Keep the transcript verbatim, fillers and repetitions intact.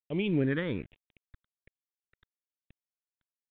I mean when it ain't.